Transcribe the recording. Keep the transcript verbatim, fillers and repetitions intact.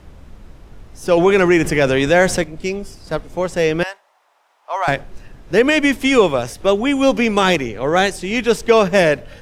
So we're going to read it together. Are you there? Second Kings chapter four. Say amen. All right. There may be few of us, but we will be mighty. All right. So you just go ahead.